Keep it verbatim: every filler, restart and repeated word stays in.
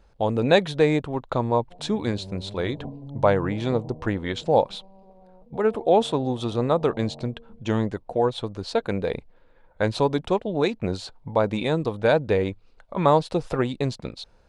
On the next day it would come up two instants late by reason of the previous loss. But it also loses another instant during the course of the second day, and so the total lateness by the end of that day amounts to three instants.